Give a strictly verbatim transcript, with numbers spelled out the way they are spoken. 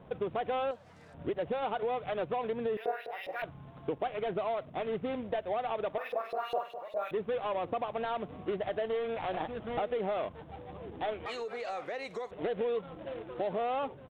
to cycle with a sheer hard work and a strong determination to fight against the odds. And it seems that one of the district of Sabak Menam is attending and helping her. And it will be a very grateful for her